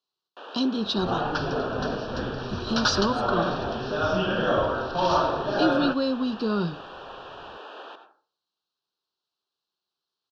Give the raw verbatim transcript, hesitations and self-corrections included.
and each other. The peace of God. Everywhere we go.